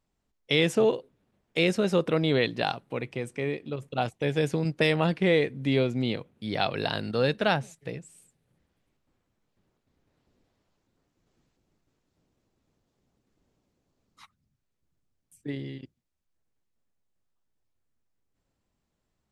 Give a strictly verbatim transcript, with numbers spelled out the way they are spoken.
Eso, eso es otro nivel ya, porque es que los trastes es un tema que, Dios mío, y hablando de trastes, sí,